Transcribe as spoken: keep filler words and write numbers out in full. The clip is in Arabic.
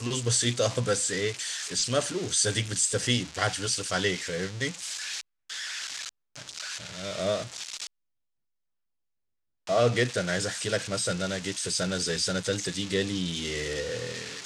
فلوس بسيطة اه بس ايه، اسمها فلوس، اديك بتستفيد، محدش بيصرف عليك، فاهمني؟ اه اه اه جدا. عايز احكي لك مثلا ان انا جيت في سنة زي سنة تالتة دي، جالي